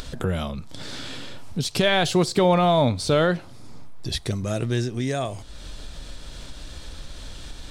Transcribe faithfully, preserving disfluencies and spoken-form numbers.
Background. Mister Cash, what's going on, sir? Just come by to visit with y'all.